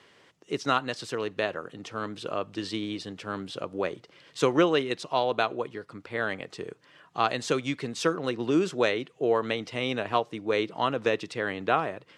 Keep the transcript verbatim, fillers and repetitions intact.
it's not necessarily better in terms of disease, in terms of weight. So really, it's all about what you're comparing it to. Uh, and so you can certainly lose weight or maintain a healthy weight on a vegetarian diet,